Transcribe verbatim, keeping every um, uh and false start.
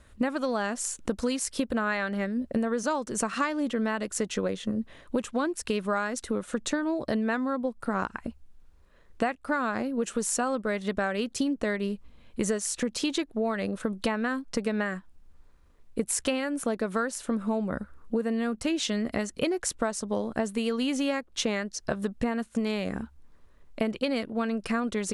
Nevertheless, the police keep an eye on him, and the result is a highly dramatic situation, which once gave rise to a fraternal and memorable cry. That cry, which was celebrated about eighteen thirty, is a strategic warning from gamin to gamin. It scans like a verse from Homer, with a notation as inexpressible as the Elysiac chant of the Panathenaea, and in it one encounters